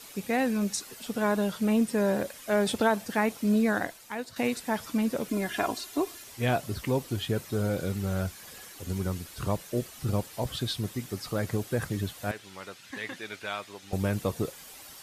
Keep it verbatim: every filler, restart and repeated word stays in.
Hè? Want zodra de gemeente, uh, zodra het Rijk meer uitgeeft, krijgt de gemeente ook meer geld, toch? Ja, dat klopt. Dus je hebt uh, een, uh, wat noem je dan, de trap op, trap af systematiek. Dat is gelijk heel technisch en spijt me, maar dat betekent inderdaad dat op het moment dat de